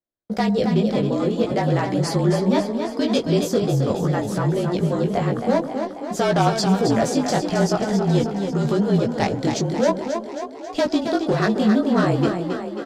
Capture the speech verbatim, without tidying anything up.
Ca nhiễm biến thể mới hiện đang là biến số lớn nhất, quyết định đến sự bùng nổ làn sóng lây nhiễm mới tại Hàn Quốc. Do đó, chính phủ đã siết chặt theo dõi thân nhiệt đối với người nhập cảnh từ Trung Quốc. Theo tin tức của hãng tin nước ngoài,